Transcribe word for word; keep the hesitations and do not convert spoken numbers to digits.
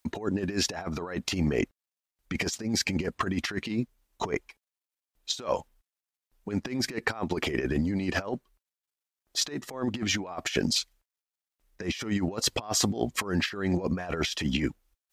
important it is to have the right teammate, because things can get pretty tricky quick. So, when things get complicated and you need help, State Farm gives you options. They show you what's possible for ensuring what matters to you.